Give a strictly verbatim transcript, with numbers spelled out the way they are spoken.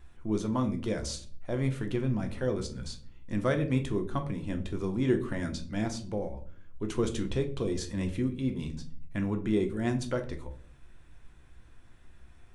who was among the guests, having forgiven my carelessness, invited me to accompany him to the Liederkranz masked ball, which was to take place in a few evenings and would be a grand spectacle.